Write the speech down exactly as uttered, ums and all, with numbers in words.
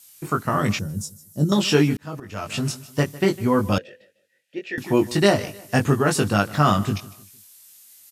for car insurance, and they'll show you coverage options that fit your budget. Get your quote today at Progressive dot com to